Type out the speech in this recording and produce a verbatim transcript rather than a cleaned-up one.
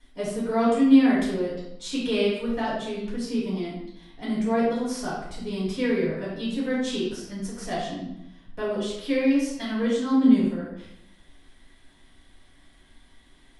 As the girl drew nearer to it, she gave, without Jude perceiving it, an adroit little suck to the interior of each of her cheeks in succession, by which curious and original manoeuvre